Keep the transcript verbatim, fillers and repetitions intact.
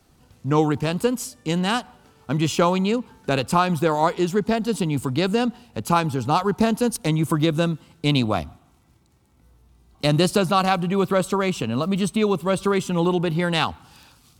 No repentance in that. I'm just showing you that at times there are, is repentance and you forgive them. At times there's not repentance and you forgive them anyway. And this does not have to do with restoration. And let me just deal with restoration a little bit here now.